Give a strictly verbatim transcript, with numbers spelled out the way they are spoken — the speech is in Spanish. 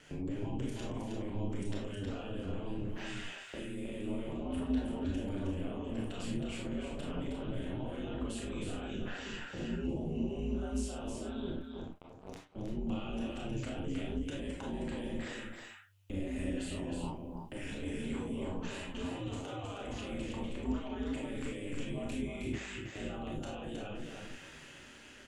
Hemos visto como hemos visto el dragón el nuevo portero está haciendo suyo otra vez veremos la posibilidad un lanzador un bate tan caliente como que eso es ridículo. No estaba aquí que que que que aquí en la pantalla